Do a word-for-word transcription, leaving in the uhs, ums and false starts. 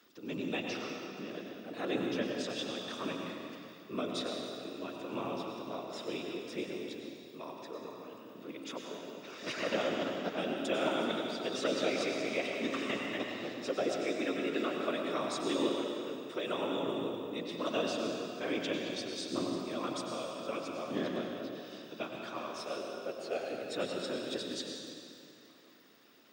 The Mini Metro, and having driven such an iconic motor like the Mars with the Mark three, fourteen, Mark two, I'm not really in trouble. But, um, and uh, so basically, yeah. so basically, you know, we need an iconic car, so we all put it on. It's one of those very gentle sort of smart, you know, I'm smart, because I'm smart yeah. about the car, so, but uh, in terms of just this.